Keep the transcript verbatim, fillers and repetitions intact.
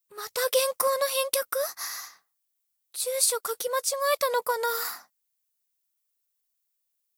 また原稿の返却？住所書き間違えたのかな。